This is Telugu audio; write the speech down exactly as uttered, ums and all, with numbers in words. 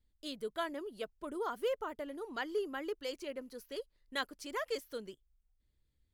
ఈ దుకాణం ఎప్పుడూ అవే పాటలను మళ్లీ మళ్లీ ప్లే చేయడం చూస్తే నాకు చిరాకేస్తుంది.